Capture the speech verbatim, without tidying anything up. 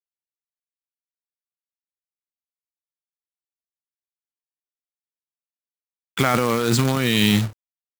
Claro, es muy